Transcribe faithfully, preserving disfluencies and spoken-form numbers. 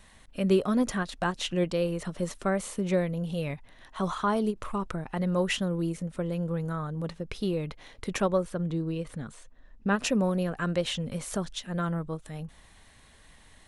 In the unattached bachelor days of his first sojourning here, how highly proper an emotional reason for lingering on would have appeared to troublesome dubiousness. Matrimonial ambition is such an honourable thing.